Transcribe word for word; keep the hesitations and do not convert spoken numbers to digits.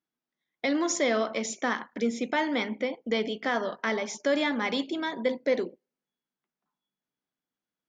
El museo está principalmente dedicado a la historia marítima del Perú.